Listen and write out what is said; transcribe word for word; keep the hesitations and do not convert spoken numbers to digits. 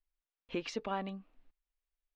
heksebrænding